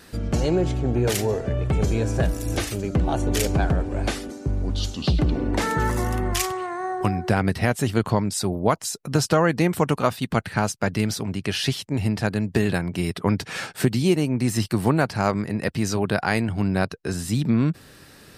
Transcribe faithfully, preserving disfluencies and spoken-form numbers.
An image can be a word, it can be a sentence, it can be possibly a paragraph. What's the story? Und damit herzlich willkommen zu What's the Story, dem Fotografie-Podcast, bei dem es um die Geschichten hinter den Bildern geht. Und für diejenigen, die sich gewundert haben, in Episode hundertsieben